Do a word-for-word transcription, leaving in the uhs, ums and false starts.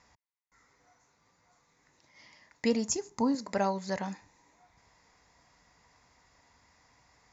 перейти в поиск браузера